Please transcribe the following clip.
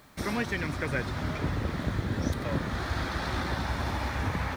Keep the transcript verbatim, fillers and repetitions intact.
Что можете о нем сказать?